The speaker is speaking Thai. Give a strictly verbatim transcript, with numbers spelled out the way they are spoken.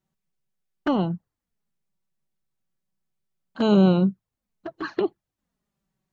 ค่ะเออ